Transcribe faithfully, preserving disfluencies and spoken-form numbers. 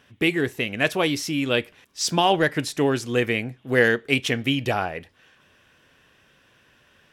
bigger thing. And that's why you see like small record stores living where H M V died.